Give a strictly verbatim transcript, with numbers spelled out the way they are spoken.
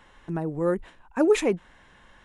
My word, I wish I'd